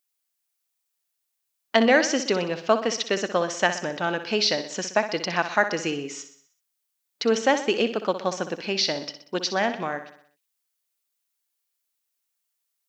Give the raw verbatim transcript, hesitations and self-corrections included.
A nurse is doing a focused physical assessment on a patient suspected to have heart disease. To assess the apical pulse of the patient, which landmark?